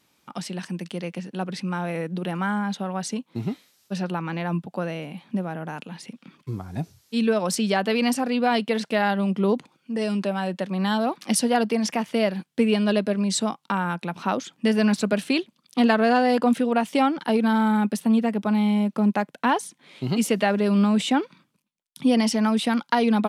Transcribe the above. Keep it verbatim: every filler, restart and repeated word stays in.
o si la gente quiere que la próxima vez dure más o algo así, uh-huh. pues es la manera un poco de, de valorarla, sí. Vale. Y luego, si ya te vienes arriba y quieres crear un club de un tema determinado, eso ya lo tienes que hacer pidiéndole permiso a Clubhouse. Desde nuestro perfil, en la rueda de configuración hay una pestañita que pone Contact Us uh-huh. y se te abre un Notion. Y en ese Notion hay una